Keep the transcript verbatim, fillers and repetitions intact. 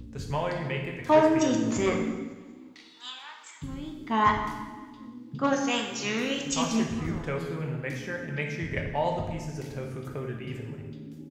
The smaller you make it, the crispier. 本日にがつむいかごぜんじゅういちじ Toss your cube tofu in the mixture and make sure you get all the pieces of tofu coated evenly.